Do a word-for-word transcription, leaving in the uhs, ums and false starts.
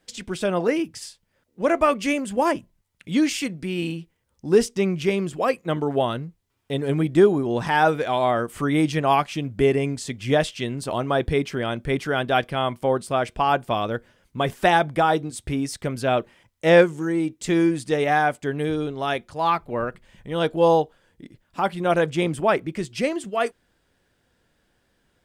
sixty percent of leagues. What about James White? You should be listing James White number one. And, and we do. We will have our free agent auction bidding suggestions on my Patreon, patreon.com forward slash podfather. My Fab Guidance piece comes out every Tuesday afternoon like clockwork. And you're like, well, how can you not have James White? Because James White